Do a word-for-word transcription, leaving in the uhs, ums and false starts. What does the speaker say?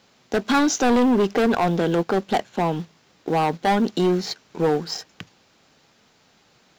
The pound sterling weakened on the local platform, while bond yields rose.